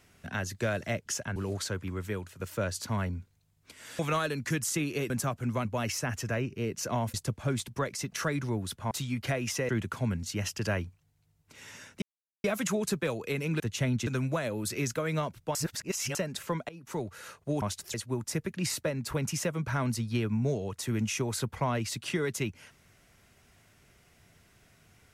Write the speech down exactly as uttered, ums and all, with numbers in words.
as Girl X and will also be revealed for the first time. Northern Ireland could see it up and run by Saturday. It's after post-Brexit trade rules part to U K said through the Commons yesterday. The average water bill in England, the change in Wales, is going up by six percent from April. Watermasters will typically spend twenty-seven pounds a year more to ensure supply security.